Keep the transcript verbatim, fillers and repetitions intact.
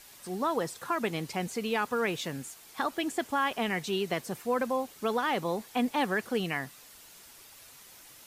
lowest carbon intensity operations, helping supply energy that's affordable, reliable, and ever cleaner.